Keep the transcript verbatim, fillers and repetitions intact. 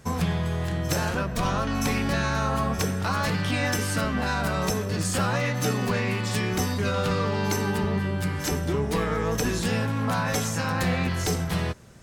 that upon me now I can't somehow decide the way to go. The world is in my sights.